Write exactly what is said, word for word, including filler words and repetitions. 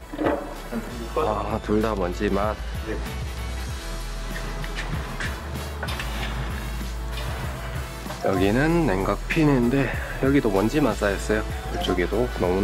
아, 둘 다 먼지 맛. 네. 여기는 냉각핀인데 여기도 먼지만 쌓였어요. 이쪽에도 너무